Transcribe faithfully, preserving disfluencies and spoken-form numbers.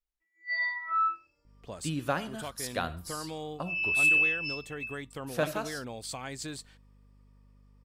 Plus, die Weihnachtsgans Augustus. Underwear, military grade thermal underwear in all sizes.